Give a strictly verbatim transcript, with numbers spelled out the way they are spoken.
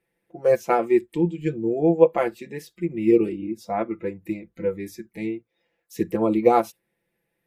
começar a ver tudo de novo a partir desse primeiro aí, sabe? Para enten- para ver se tem, se tem uma ligação.